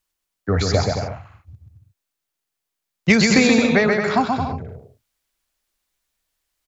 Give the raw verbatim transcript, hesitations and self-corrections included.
yourself. You seem very comfortable